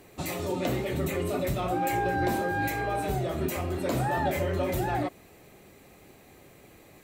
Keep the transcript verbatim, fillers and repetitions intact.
So many hypocrites and they not make the research. You must see African presents that they burn down in like